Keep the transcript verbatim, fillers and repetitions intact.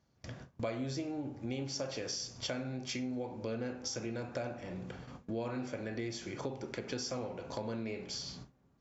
By using names such as Chan Cheng Wah Bernard Selena Tan and Warren Fernandez, we hope to capture some of the common names.